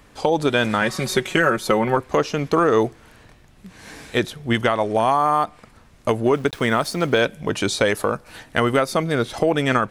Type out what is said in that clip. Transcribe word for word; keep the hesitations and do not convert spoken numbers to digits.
holds it in nice and secure, so when we're pushing through, it's we've got a lot of wood between us and the bit, which is safer, and we've got something that's holding in our